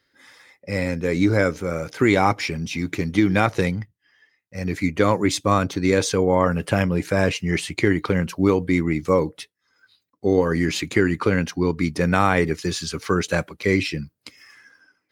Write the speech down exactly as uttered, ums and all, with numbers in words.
And uh, you have uh, three options. You can do nothing. And if you don't respond to the S O R in a timely fashion, your security clearance will be revoked, or your security clearance will be denied if this is a first application.